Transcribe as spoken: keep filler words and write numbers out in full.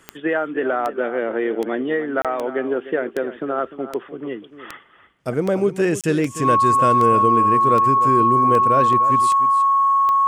Muzean dela de României la Organizația Internațională a Francofoniei. Avem mai multe selecții în acest an, domnule director, atât lungmetraje cât și